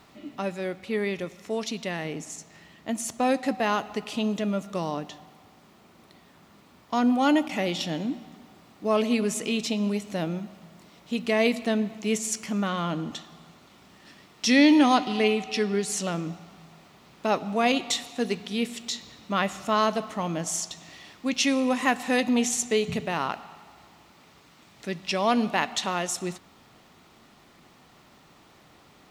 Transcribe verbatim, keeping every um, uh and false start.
over a period of forty days and spoke about the kingdom of God. On one occasion, while he was eating with them, he gave them this command: "Do not leave Jerusalem, but wait for the gift my Father promised, which you have heard me speak about. For John baptized with